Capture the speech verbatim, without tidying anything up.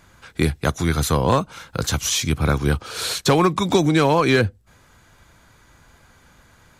예, 약국에 가서 잡수시기 바라고요. 자, 오늘 끝곡은요. 예.